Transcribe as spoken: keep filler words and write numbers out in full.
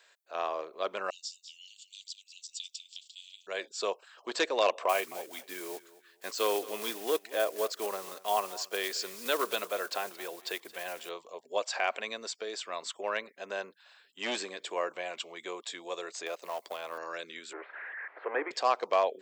Uh, I've been around since eighteen fifty, right? So we take a lot of pride in what we do. And so when we look at what's going on in the space, and never been a better time to be able to take advantage of, of what's happening in the space around scoring, and then using it to our advantage when we go to whether it's the ethanol plant or our end user. So maybe talk about